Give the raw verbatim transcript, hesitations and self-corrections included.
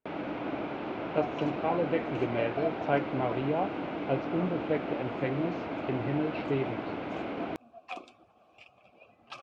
Das zentrale Deckengemälde zeigt Maria als unbefleckte Empfängnis im Himmel schwebend.